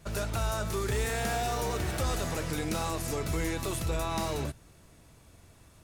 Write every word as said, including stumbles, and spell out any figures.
Кто-то одурел, кто-то проклинал, свой быт устал.